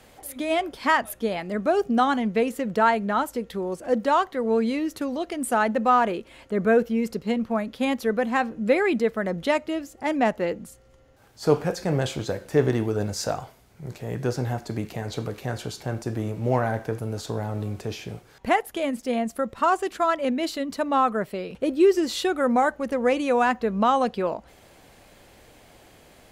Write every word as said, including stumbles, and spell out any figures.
Scan, CAT scan. They're both non-invasive diagnostic tools a doctor will use to look inside the body. They're both used to pinpoint cancer, but have very different objectives and methods. So P E T scan measures activity within a cell. Okay, it doesn't have to be cancer, but cancers tend to be more active than the surrounding tissue. P E T scan stands for positron emission tomography. It uses sugar marked with a radioactive molecule.